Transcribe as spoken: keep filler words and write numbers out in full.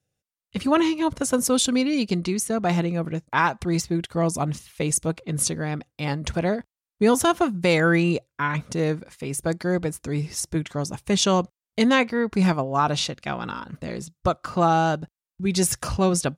If you want to hang out with us on social media, you can do so by heading over to at Three Spooked Girls on Facebook, Instagram, and Twitter. We also have a very active Facebook group. It's Three Spooked Girls Official. In that group, we have a lot of shit going on. There's book club. We just closed a